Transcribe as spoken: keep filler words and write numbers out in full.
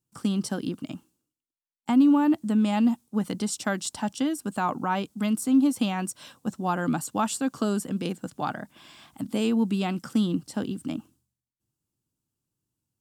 clean till evening. Anyone the man with a discharge touches without right, rinsing his hands with water must wash their clothes and bathe with water, and they will be unclean till evening.